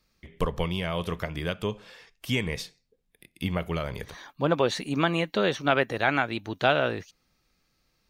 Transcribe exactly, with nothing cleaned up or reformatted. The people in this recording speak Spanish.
proponía a otro candidato. ¿Quién es Inmaculada Nieto? Bueno, pues Inma Nieto es una veterana diputada de